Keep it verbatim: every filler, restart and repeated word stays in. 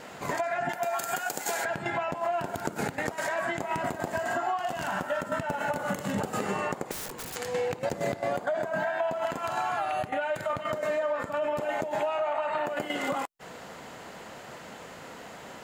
Terima kasih Pak Ustaz, terima kasih Pak Lurah, terima kasih Pak Asep dan semuanya yang sudah berpartisipasi. Wassalamualaikum warahmatullahi wabarakatuh.